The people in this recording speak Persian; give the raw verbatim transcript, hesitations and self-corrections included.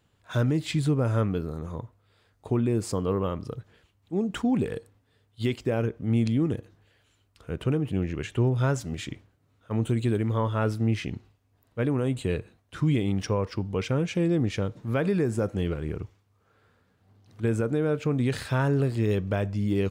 همه چیزو به هم بزنه ها، کل استاندارد رو به هم بزنه. اون طوله یک در میلیونه، تو نمیتونی اونجوری باشی، تو حذف میشی همونطوری که داریم ها حذف میشیم. ولی اونایی که توی این چارچوب باشن شیده میشن، ولی لذت نمیبره یارو، لذت نمیبره چون دیگه خلق بدیع